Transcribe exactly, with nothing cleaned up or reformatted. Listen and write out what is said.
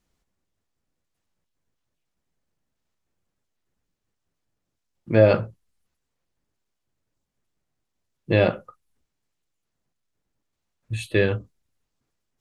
Ja, ja, verstehe.